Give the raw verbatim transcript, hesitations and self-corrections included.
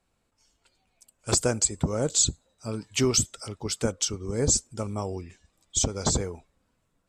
Estan situats just al costat sud-oest del Meüll, sota seu.